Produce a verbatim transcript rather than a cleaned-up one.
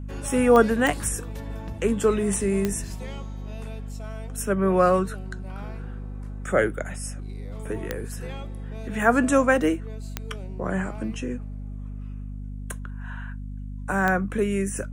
See you on the next Angel Lucy's Slimming World progress videos. If you haven't already, why haven't you? Um, please